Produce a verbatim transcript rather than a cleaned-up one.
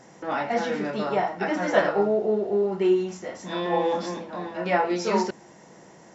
No, I can't S G fifty, remember. Yeah, because these are the old, old, old days that Singapore was, you know, mm, mm, mm, yeah, we so, used to